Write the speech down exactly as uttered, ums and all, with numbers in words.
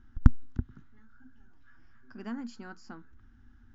когда начнется